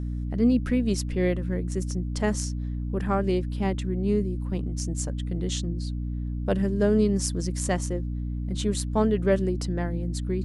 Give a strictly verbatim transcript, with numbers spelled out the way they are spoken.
At any previous period of her existence, Tess would hardly have cared to renew the acquaintance in such conditions, but her loneliness was excessive, and she responded readily to Marian's greeting.